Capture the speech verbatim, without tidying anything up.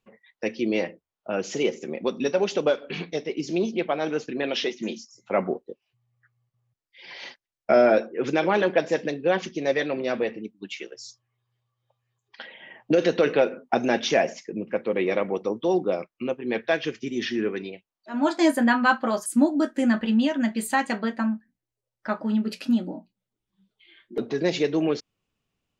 такими э, средствами. Вот для того, чтобы это изменить, мне понадобилось примерно шесть месяцев работы. Э, в нормальном концертном графике, наверное, у меня бы это не получилось. Но это только одна часть, над которой я работал долго. Например, также в дирижировании. А можно я задам вопрос? Смог бы ты, например, написать об этом какую-нибудь книгу? Ты знаешь, я думаю,